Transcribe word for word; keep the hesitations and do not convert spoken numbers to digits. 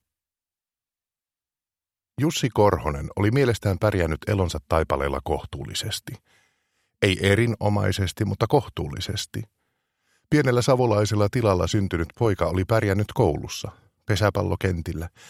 Jussi Korhonen oli mielestään pärjännyt elonsa taipaleella kohtuullisesti. Ei erinomaisesti, mutta kohtuullisesti. Pienellä savolaisella tilalla syntynyt poika oli pärjännyt koulussa, pesäpallokentillä